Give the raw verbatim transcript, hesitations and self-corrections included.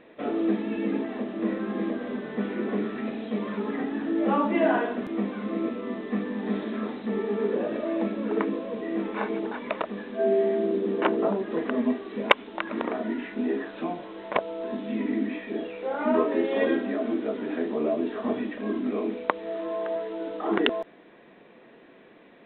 Autopromocja. Jeśli nie chcą, zdziwił się. Do tej pory diabły zazwyczaj wolały schodzić mu z drogi. Ale